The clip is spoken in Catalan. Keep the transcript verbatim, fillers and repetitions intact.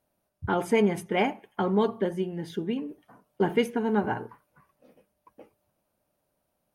El seny estret, el mot designa sovint la festa de Nadal.